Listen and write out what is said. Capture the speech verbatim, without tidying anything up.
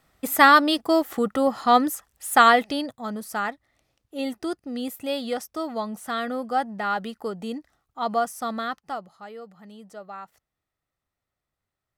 इसामीको फुटुहम्स साल्टिनअनुसार इल्तुत्मिसले यस्तो वंशाणुगत दावीको दिन अब समाप्त भयो भनी जवाफ दिए।